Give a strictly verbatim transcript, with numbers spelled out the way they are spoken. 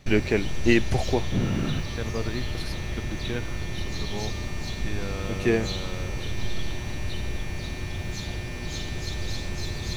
Lequel? Et pourquoi? Real Madrid, parce que c'est le club de cœur, tout simplement. Et euh, ok. Euh,